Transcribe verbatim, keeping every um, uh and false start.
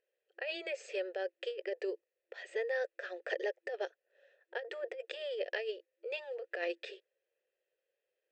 ꯑꯩꯅ ꯁꯦꯝꯕ ꯀꯦꯛ ꯑꯗꯨ ꯐꯖꯅ ꯀꯥꯝꯈꯠꯂꯛꯇꯕ ꯑꯗꯨꯗꯒꯤ ꯑꯩ ꯅꯤꯡꯕ ꯀꯥꯏꯈꯤ꯫